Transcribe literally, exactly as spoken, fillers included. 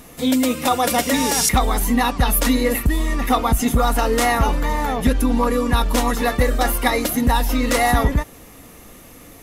Ini Kawasaki, Kawasaki nata style, Kawasaki joie à Léo. Yo tu moriu na congelateur parce qu'ici na chirel.